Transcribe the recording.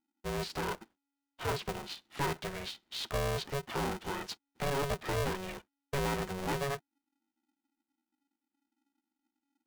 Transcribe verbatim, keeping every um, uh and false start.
Non-stop. Hospitals, factories, schools, and power plants, they all depend on you in order to live in